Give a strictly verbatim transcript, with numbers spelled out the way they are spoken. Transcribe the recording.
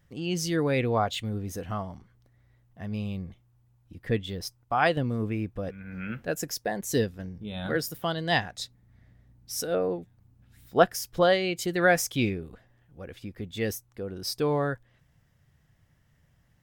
easier way to watch movies at home. I mean, you could just buy the movie, but mm-hmm. that's expensive, and yeah. where's the fun in that? So, FlexPlay to the rescue. What if you could just go to the store,